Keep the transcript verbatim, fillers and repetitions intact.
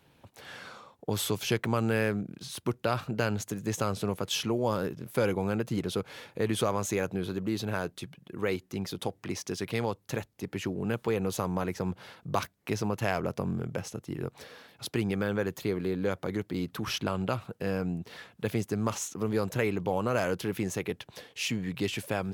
Och så försöker man eh, spurta den distansen då för att slå föregångande tider. Så är det så avancerat nu så det blir sån här typ ratings och topplistor. Så det kan ju vara trettio personer på en och samma liksom, backe som har tävlat om bästa tider. Jag springer med en väldigt trevlig löpargrupp i Torslanda. Eh, där finns det massor, vi har en trailerbana där. Jag tror det finns säkert tjugo, tjugofem,